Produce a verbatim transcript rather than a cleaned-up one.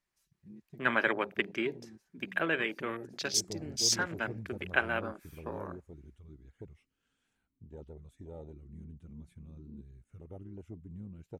No matter what they did, the elevator just didn't send them to the eleventh floor. De alta velocidad de la Unión Internacional de Ferrocarriles, su opinión a esta